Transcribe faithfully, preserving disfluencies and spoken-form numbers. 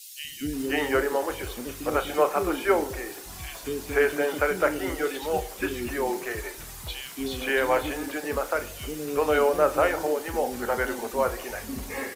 銀よりも無視し、私の諭しを受け入れ、精錬された金よりも知識を受け入れ、知恵は真珠に勝り、どのような財宝にも比べることはできない。